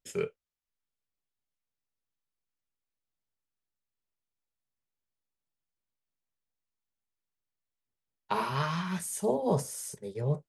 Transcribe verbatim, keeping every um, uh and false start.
す。ああ、そうっすね。4